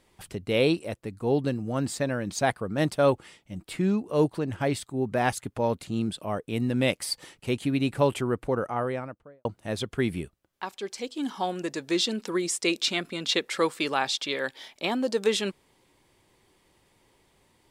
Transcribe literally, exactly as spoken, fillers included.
today at the Golden One Center in Sacramento, and two Oakland high school basketball teams are in the mix. K Q E D Culture reporter Ariana Prale has a preview. After taking home the Division three state championship trophy last year and the Division